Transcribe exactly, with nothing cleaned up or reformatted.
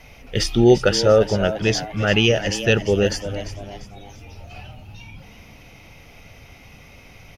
Estuvo casado con la actriz María Ester Podestá.